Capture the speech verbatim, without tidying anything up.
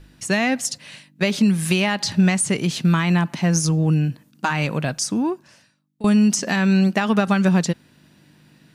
selbst, welchen Wert messe ich meiner Person bei oder zu. Und ähm, darüber wollen wir heute